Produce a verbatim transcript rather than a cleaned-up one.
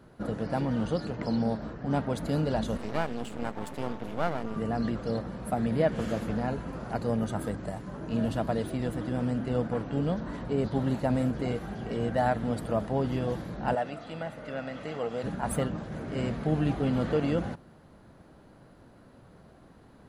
Interpretamos nosotros como una cuestión de la sociedad, no es una cuestión privada ni del ámbito familiar, porque al final a todos nos afecta. Y nos ha parecido efectivamente oportuno eh, públicamente eh, dar nuestro apoyo a la víctima, efectivamente, y volver a hacer eh, público y notorio